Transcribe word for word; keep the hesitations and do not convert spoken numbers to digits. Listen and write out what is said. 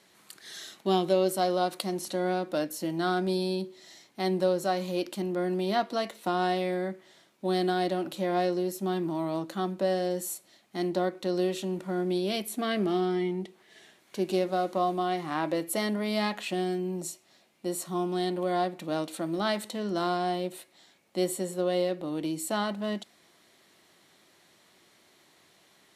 Well, those I love can stir up a tsunami, and those I hate can burn me up like fire. When I don't care, I lose my moral compass, and dark delusion permeates my mind. To give up all my habits and reactions, this homeland where I've dwelt from life to life, this is the way a bodhisattva